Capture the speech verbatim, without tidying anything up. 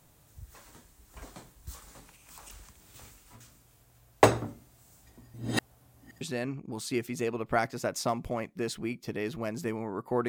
In. We'll see if he's able to practice at some point this week. Today's Wednesday when we're recording.